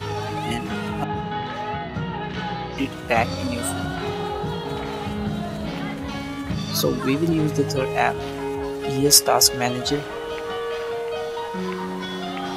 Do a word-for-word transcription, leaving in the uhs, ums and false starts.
and uh, it back in your phone. So we will use the third app, E S Task Manager.